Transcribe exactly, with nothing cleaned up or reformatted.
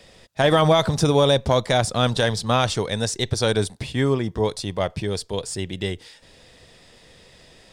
Hey everyone, welcome to the Well Lab Podcast. I'm James Marshall, and this episode is purely brought to you by Pure Sports C B D.